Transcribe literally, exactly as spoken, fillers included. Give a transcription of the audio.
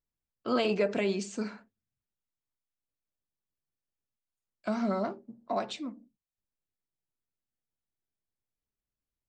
leiga pra isso. Aham, ótimo.